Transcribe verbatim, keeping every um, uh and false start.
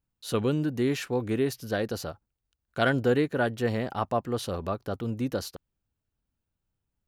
सबंद देश हो गिरेस्त जायत आसा, कारण दरेक राज्य हें आपापलो सहभाग तातूंत दीत आसता.